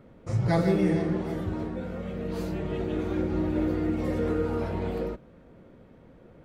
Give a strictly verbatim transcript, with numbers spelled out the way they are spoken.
काफी नहीं है।